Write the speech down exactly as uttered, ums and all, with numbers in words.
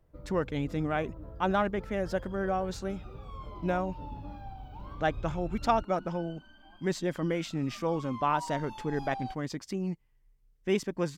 to work anything right. I'm not a big fan of Zuckerberg, obviously. No. Like the whole, we talked about the whole misinformation and trolls and bots that hurt Twitter back in twenty sixteen. Facebook was